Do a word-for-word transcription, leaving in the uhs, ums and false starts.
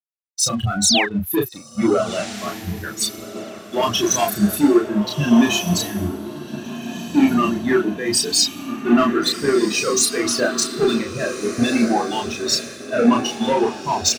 sometimes more than fifty U L A fighters. Launches often fewer than ten missions annually. Even on a yearly basis, the numbers clearly show SpaceX pulling ahead with many more launches at a much lower cost